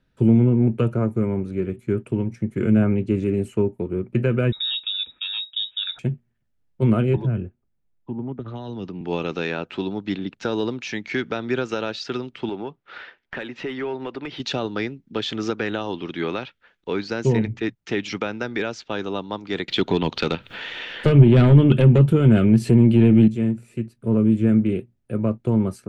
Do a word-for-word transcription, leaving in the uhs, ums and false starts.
Tulumunu mutlaka koymamız gerekiyor. Tulum çünkü önemli, geceliğin soğuk oluyor. Bir de belki bunlar Tulu- yeterli. Tulumu daha almadım bu arada ya. Tulumu birlikte alalım çünkü ben biraz araştırdım tulumu. Kalite iyi olmadı mı hiç almayın. Başınıza bela olur diyorlar. O yüzden senin Doğru. te- tecrübenden biraz faydalanmam gerekecek o noktada. Tabii ya, onun ebatı önemli. Senin girebileceğin, fit olabileceğin bir ebatta olması